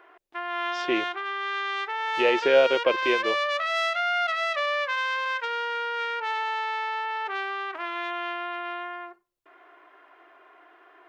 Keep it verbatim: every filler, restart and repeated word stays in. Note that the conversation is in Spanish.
Sí. Y ahí se va repartiendo.